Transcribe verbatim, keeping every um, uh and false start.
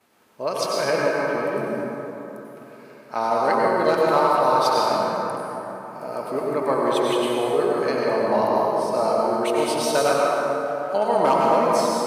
Well, let's go ahead and uh, right where we left off last time. Uh, if we opened up our resources folder and our models, uh, we were supposed to set up all of our mount points.